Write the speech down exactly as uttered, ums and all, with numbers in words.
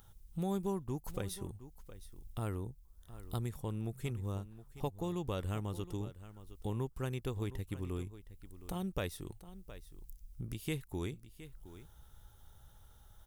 মই বৰ দুখ পাইছো আৰু আমি সন্মুখীন হোৱা সকলো বাধাৰ মাজতো অনুপ্ৰাণিত হৈ থাকিবলৈ টান পাইছো, বিশেষকৈ